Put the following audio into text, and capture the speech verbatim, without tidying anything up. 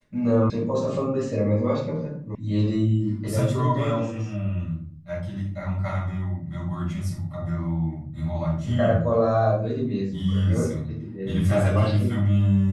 Não, sei que posso estar falando besteira, mas eu acho que é o Seth Rogen. E ele, O ele é um Seth dos Rogen é protagonistas. um. É aquele. É um cara meio, meio gordinho, assim, com o cabelo enroladinho. Encaracolado, ele mesmo. Pra mim, Isso. é ele mesmo, Ele fez cara. Eu acho aquele que filme